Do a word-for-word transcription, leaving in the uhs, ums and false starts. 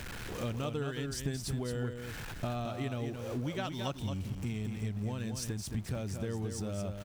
Another, Another instance, instance where, where uh, you know, uh, we got, we got lucky, lucky in, in one instance because there was a,